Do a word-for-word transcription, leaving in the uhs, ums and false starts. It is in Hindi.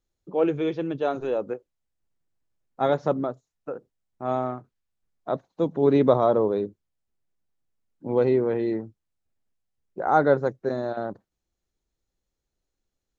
क्वालिफिकेशन में चांस हो जाते अगर सब में। हाँ। अब तो पूरी बहार हो गई। वही वही। क्या कर सकते हैं यार।